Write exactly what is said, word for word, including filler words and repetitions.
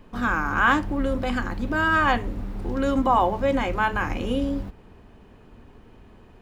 หากูลืมไปหาที่บ้านกูลืมบอกว่าไปไหนมาไหน